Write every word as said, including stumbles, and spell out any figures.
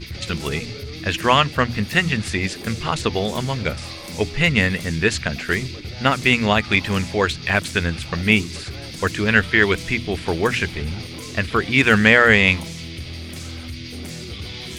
Reasonably, as drawn from contingencies impossible among us. Opinion in this country, not being likely to enforce abstinence from meats, or to interfere with people for worshiping, and for either marrying